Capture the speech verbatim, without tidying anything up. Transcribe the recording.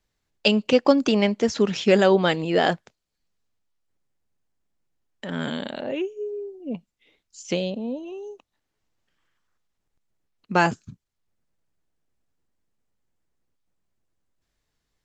¿En qué continente surgió la humanidad? Ay, sí. Vas.